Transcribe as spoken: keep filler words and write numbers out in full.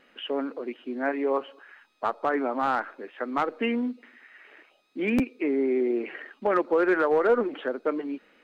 son originarios papá y mamá de San Martín, y, eh, bueno, poder elaborar un certamen